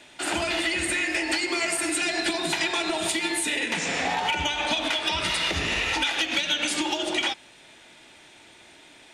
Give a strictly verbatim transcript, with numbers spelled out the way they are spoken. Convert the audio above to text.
Freunde, wir sind, denn niemals in seinem Kopf immer noch vierzehn. In meinem Kopf noch acht. Nach dem Battle bist du aufgewacht.